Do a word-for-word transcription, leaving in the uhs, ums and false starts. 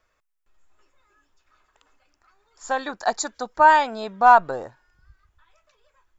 салют а че тупая ней бабы